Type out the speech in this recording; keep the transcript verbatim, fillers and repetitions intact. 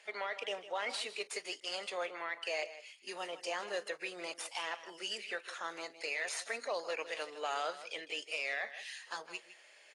Marketing, once you get to the Android market, you want to download the Remix app, leave your comment there, sprinkle a little bit of love in the air. Uh, we